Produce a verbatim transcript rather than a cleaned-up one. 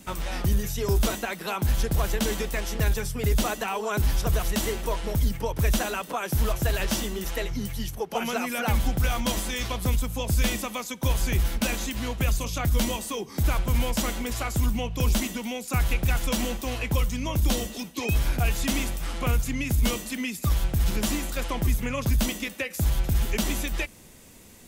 Initié au pentagramme, j'ai troisième œil de Tenchinan, je suis les padawans. Je traverse les époques, mon hip-hop reste à la page. Vouloir c'est l'alchimie, tel Iki, je propage la flamme. On manie la même couplet amorcé, pas besoin de se forcer, ça va se corser. L'alchimie opère sur chaque morceau. Tape mon cinq, mets ça sous le manteau. Je vis de mon sac et casse mon ton. École du non-ton au couteau. Alchimiste, pas intimiste mais optimiste. Je résiste, reste en piste, mélange rythmique et texte. Et puis c'est texte.